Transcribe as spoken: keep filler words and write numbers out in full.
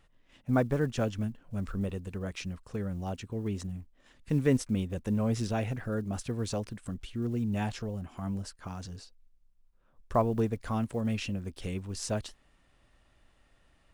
and my better judgment, when permitted the direction of clear and logical reasoning, convinced me that the noises I had heard must have resulted from purely natural and harmless causes. Probably the conformation of the cave was such